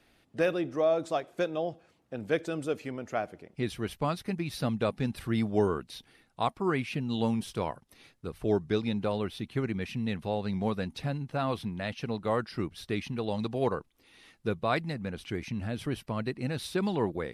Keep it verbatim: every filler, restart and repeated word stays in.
deadly drugs like fentanyl, and victims of human trafficking. His response can be summed up in three words: Operation Lone Star. The four billion dollars security mission involving more than ten thousand National Guard troops stationed along the border. The Biden administration has responded in a similar way.